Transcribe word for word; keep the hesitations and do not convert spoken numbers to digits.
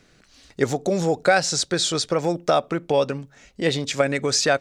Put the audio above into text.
Eu vou convocar essas pessoas para voltar para o hipódromo e a gente vai negociar